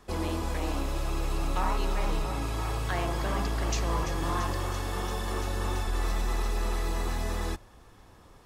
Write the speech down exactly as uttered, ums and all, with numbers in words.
Mainframe, are you ready? I am going to control your mind.